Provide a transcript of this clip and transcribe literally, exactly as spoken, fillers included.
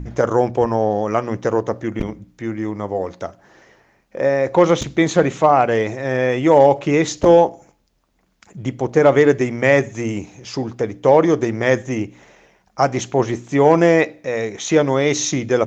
interrompono, l'hanno interrotta più di, più di una volta. Eh, cosa si pensa di fare? Eh, io ho chiesto di poter avere dei mezzi sul territorio, dei mezzi a disposizione, eh, siano essi della